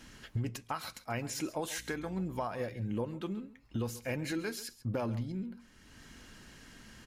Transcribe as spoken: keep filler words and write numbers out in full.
Mit acht Einzelausstellungen war er in London, Los Angeles, Berlin,